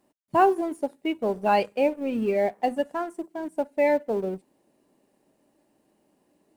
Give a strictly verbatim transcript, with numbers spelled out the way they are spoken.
Thousands of people die every year as a consequence of air pollution.